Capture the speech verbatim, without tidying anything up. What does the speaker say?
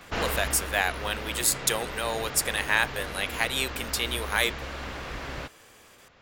effects of that when we just don't know what's going to happen. Like, how do you continue hype